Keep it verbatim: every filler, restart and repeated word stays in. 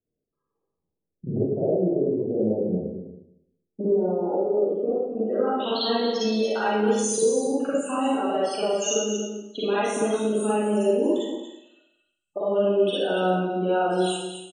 Ja, also ich glaube, es gibt immer Partei, die einem nicht so gut gefallen, aber ich glaube schon, die meisten Sachen gefallen mir sehr gut. Und ähm, ja, also ich